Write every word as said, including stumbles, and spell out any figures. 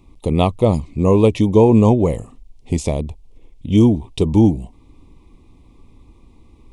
Kanaka nor let you go nowhere, he said. You to Boo.